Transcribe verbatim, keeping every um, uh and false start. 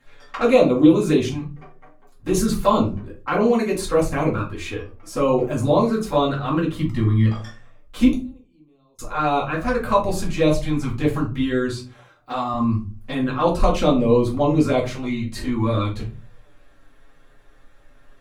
Again, the realization, this is fun. I don't want to get stressed out about this shit. So as long as it's fun, I'm going to keep doing it. Keep uh, I've had a couple suggestions of different beers, um, and I'll touch on those. One was actually to uh, to